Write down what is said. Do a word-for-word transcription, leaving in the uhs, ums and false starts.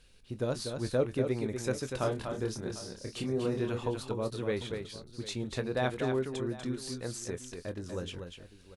He thus, without giving an excessive time to the business, accumulated a host of observations, which he intended afterward to reduce and sift at his leisure.